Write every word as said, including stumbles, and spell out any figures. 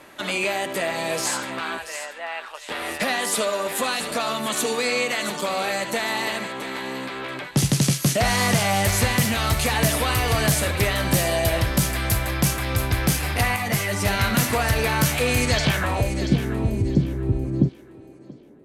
Amiguetes, eso fue como subir en un cohete. Eres el Nokia del juego de serpiente. Eres ya me cuelga y de